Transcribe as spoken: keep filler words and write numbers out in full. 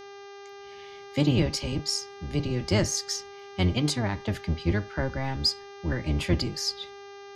Videotapes, video discs, and interactive computer programs were introduced.